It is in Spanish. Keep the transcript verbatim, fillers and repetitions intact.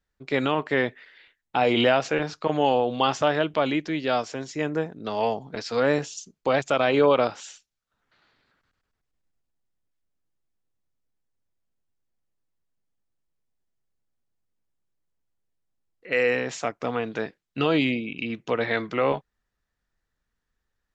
Que no, que ahí le haces como un masaje al palito y ya se enciende. No, eso es, puede estar ahí horas. Exactamente. No, y, y por ejemplo,